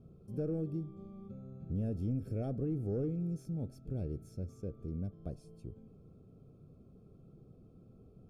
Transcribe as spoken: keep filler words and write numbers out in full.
с дороги. Ни один храбрый воин не смог справиться с этой напастью.